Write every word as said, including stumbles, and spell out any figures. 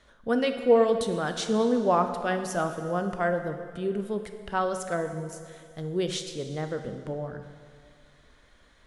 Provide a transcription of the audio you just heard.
When they quarreled too much, he only walked by himself in one part of the beautiful palace gardens and wished he had never been born.